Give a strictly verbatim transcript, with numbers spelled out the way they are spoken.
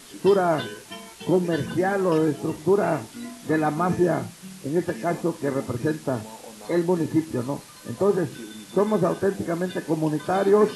estructura comercial o de estructura de la mafia, en este caso que representa el municipio, ¿no? Entonces, somos auténticamente comunitarios.